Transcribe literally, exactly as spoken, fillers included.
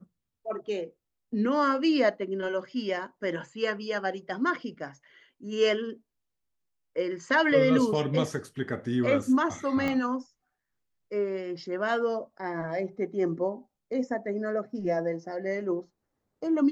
Porque no había tecnología, pero sí había varitas mágicas. Y el, el sable de luz formas es, explicativas. es más Ajá. o menos eh, llevado a este tiempo. Esa tecnología del sable de luz es lo